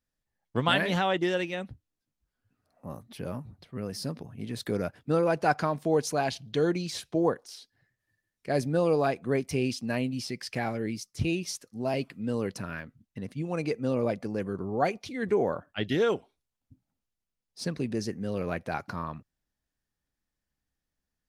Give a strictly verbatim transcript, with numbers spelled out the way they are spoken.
Remind right. me how I do that again. Well, Joe, it's really simple. You just go to MillerLite.com forward slash dirty sports. Guys, Miller Lite, great taste, ninety-six calories, taste like Miller time. And if you want to get Miller Lite delivered right to your door, I do. Simply visit Miller Lite dot com.